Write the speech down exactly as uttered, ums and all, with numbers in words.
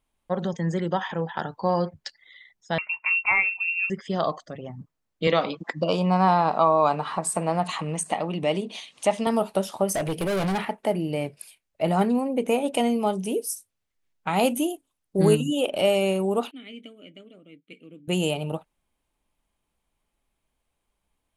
برضه هتنزلي بحر وحركات، فيك فيها اكتر يعني. ايه رأيك؟ باقي ان انا اه انا حاسه ان انا اتحمست قوي لبالي. انت عارفه ان انا ما رحتش خالص قبل كده، يعني انا حتى ال- الهانيمون بتاعي كان المالديفز عادي. و... امم. آه ورحنا عادي دو- دوله أوروبي- اوروبيه، يعني ما